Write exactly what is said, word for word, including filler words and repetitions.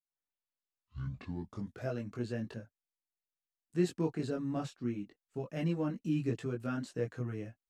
into a compelling presenter. This book is a must-read for anyone eager to advance their career.